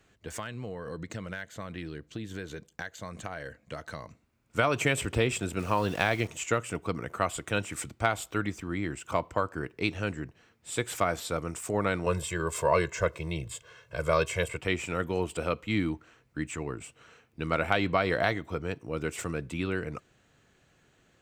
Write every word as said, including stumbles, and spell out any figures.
To find more or become an Axon dealer, please visit axon tire dot com. Valley Transportation has been hauling ag and construction equipment across the country for the past thirty-three years. Call Parker at eight hundred, six five seven, four nine one zero for all your trucking needs. At Valley Transportation, our goal is to help you reach yours. No matter how you buy your ag equipment, whether it's from a dealer, an